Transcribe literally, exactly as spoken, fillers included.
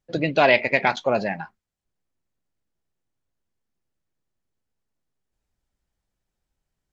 তো কিন্তু আর একা একা কাজ করা যায় না।